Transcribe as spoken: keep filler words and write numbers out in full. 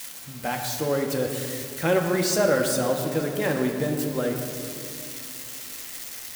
backstory to kind of reset ourselves, because again, we've been through like